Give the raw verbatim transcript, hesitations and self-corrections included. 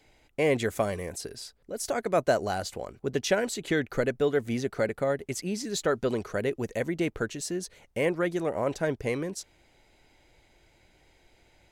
and your finances. Let's talk about that last one. With the Chime Secured Credit Builder Visa Credit Card, it's easy to start building credit with everyday purchases and regular on-time payments